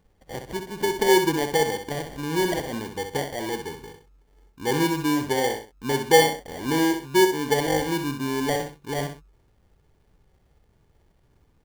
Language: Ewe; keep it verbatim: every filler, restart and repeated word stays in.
atikutsetse dometɔ ɖeka si nye le amegbetɔ ale gbegbe. Le nuɖuɖu vɔ megbe alo do ŋgɔ na nuɖuɖu la la